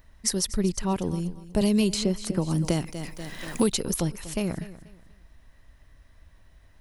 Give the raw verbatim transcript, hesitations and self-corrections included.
This was pretty totally, but I made shift to go on deck, which it was like a fair.